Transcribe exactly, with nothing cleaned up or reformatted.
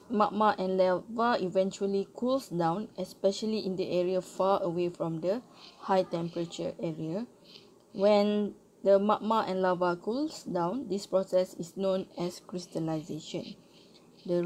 magma and lava eventually cools down, especially in the area far away from the high temperature area. When the magma and lava cools down, this process is known as crystallization. The